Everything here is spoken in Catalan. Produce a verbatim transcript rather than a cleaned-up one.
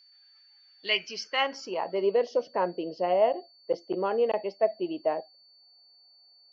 L'existència de diversos càmpings a Ayr testimonien aquesta activitat.